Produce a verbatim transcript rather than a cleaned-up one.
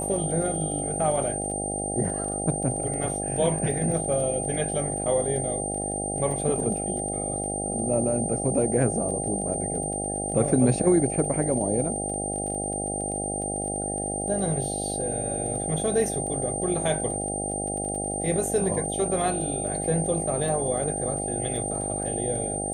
حصل لنا البتاع ولعت. كنا في بارك هنا فالدنيا اتلمت حوالينا والنار مش قادرة تطفي ف... لا لا انت خدها جاهزة على طول بعد كده. طيب في المشاوي بتحب حاجة معينة؟ لا انا مش في المشروع دايس في كله كل حاجة كلها. هي بس اللي اه كانت شادة مع الاكل اللي انت قلت عليها وعايزك تبعت لي المنيو بتاعها الحالية